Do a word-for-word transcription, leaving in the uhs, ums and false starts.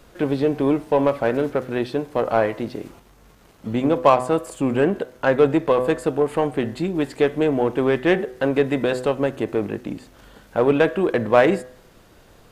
revision tool for my final preparation for I I T J E E. Being a pass-out student, I got the perfect support from FIITJEE, which kept me motivated and get the best of my capabilities. I would like to advise